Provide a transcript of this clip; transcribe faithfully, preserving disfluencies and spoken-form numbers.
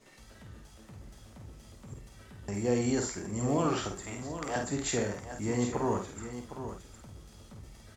Я если не можешь ответить, не отвечай, я не против.